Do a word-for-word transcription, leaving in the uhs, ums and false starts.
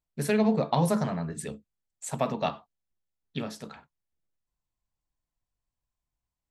で、それが僕は青魚なんですよ。サバとか、イワシとか。